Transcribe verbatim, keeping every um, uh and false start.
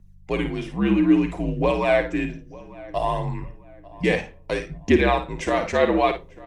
but it was really, really cool. Well acted. Um, yeah, I, get out and try try to watch